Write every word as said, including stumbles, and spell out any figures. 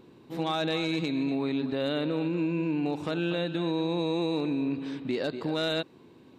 عليهم ولدان مخلدون بأكواب